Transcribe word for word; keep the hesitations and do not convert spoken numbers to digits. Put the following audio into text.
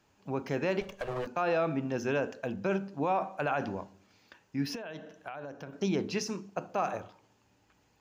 وكذلك الوقاية من نزلات البرد والعدوى. يساعد على تنقية جسم الطائر.